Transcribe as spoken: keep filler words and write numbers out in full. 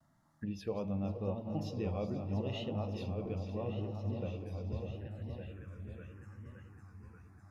lui sera d'un apport considérable et enrichira son répertoire de debuggers.